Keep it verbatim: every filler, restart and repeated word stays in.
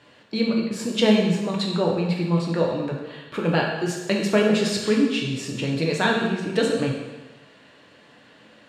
St James, Martin Gott, we interviewed Martin Gott on the programme about this, and it's very much a spring cheese, St James, and it's out, he doesn't make